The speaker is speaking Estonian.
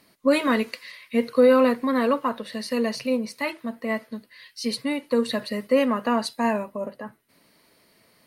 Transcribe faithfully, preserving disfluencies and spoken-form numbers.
Võimalik, et kui oled mõne lubaduse selles liinis täitmata jätnud, siis nüüd tõuseb see teema taas päevakorda.